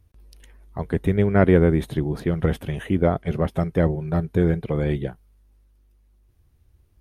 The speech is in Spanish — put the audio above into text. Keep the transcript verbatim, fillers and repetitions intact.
Aunque tiene un área de distribución restringida, es bastante abundante dentro de ella.